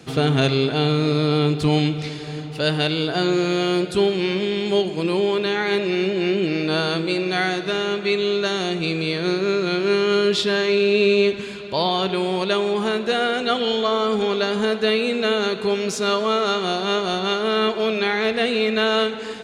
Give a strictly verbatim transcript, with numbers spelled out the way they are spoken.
فهل أنتم فهل أنتم مغنون عنا من عذاب الله من شيء قالوا لو هدانا الله لهديناكم سواء علينا